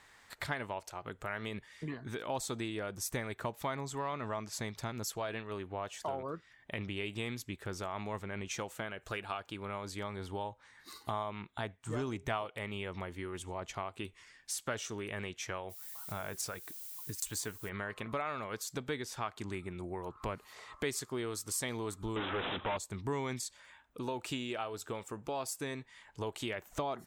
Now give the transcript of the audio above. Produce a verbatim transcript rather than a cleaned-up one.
kind of off topic, but I mean, yeah. the, also the uh, the Stanley Cup Finals were on around the same time. That's why I didn't really watch the oh, N B A games, because uh, I'm more of an N H L fan. I played hockey when I was young as well. Um, I yeah. really doubt any of my viewers watch hockey, especially N H L. Uh, it's like it's specifically American, but I don't know. It's the biggest hockey league in the world. But basically, it was the Saint Louis Blues versus Boston Bruins. Low-key, I was going for Boston. Low-key, I thought